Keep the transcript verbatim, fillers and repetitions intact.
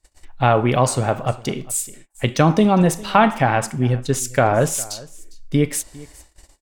Uh, we also have updates. I don't think on this podcast we have discussed the ex-